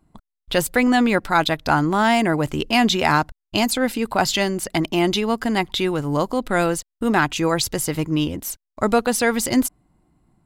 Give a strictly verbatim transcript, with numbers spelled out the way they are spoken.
Just bring them your project online or with the Angie app, answer a few questions, and Angie will connect you with local pros who match your specific needs. Or book a service instantly